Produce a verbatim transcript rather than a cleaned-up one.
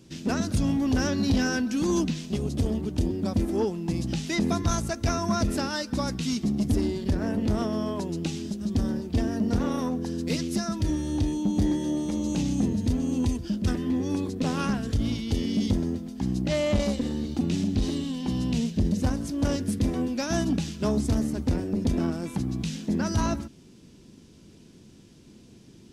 Nantumbu nani andu ni utungu tunga fone Fifa masaka watai kwa ki iterano Amangano et amour Amour Paris Eh Zat meint tungan Na usasa kalitas Na love